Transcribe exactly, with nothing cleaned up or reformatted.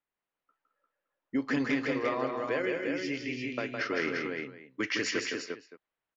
You can get around very easily by train, which is the